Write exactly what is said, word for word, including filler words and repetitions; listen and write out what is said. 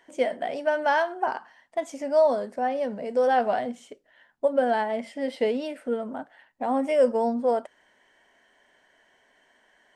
简单一般般吧，但其实跟我的专业没多大关系。我本来是学艺术的嘛，然后这个工作